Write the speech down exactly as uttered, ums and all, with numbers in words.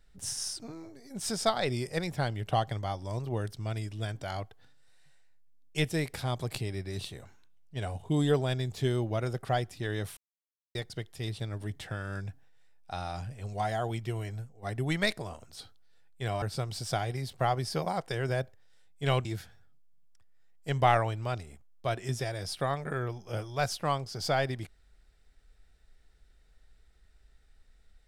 in society, anytime you're talking about loans where it's money lent out, it's a complicated issue. You know, who you're lending to, what are the criteria for the expectation of return, uh, and why are we doing, why do we make loans? You know, there are some societies probably still out there that, you know, in borrowing money, but is that a stronger, uh, less strong society?